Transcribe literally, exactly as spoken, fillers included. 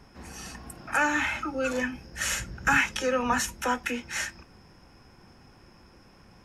Ay, William. Ay, quiero más, papi.